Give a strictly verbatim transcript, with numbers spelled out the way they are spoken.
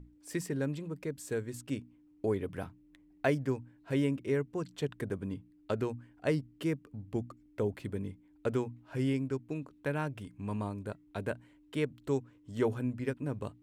ꯁꯤꯁꯦ ꯂꯝꯖꯤꯡꯕ ꯀꯦꯕ ꯁꯔꯚꯤꯁꯀꯤ ꯑꯣꯏꯔꯕ꯭ꯔꯥ? ꯑꯩꯗꯣ ꯍꯌꯦꯡ ꯑꯦꯌꯔꯄꯣꯔꯠ ꯆꯠꯀꯗꯕꯅꯤ ꯑꯗꯣ ꯑꯩ ꯀꯦꯕ ꯕꯨꯛ ꯇꯧꯈꯤꯕꯅꯤ ꯑꯗꯣ ꯍꯌꯦꯡꯗꯣ ꯄꯨꯡ ꯇꯔꯥꯒꯤ ꯃꯃꯥꯡꯗ ꯑꯗ ꯀꯦꯕꯇꯣ ꯌꯧꯍꯟꯕꯤꯔꯛꯅꯕ